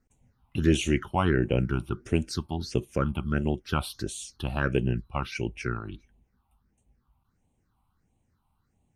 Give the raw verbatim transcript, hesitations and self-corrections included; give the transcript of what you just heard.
It is required under the principles of fundamental justice to have an impartial jury.